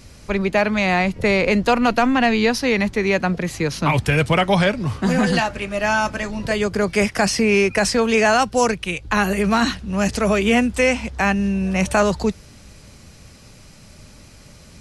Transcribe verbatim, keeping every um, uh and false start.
por invitarme a este entorno tan maravilloso y en este día tan precioso. A ustedes por acogernos. Bueno, la primera pregunta yo creo que es casi, casi obligada, porque además nuestros oyentes han estado escuchando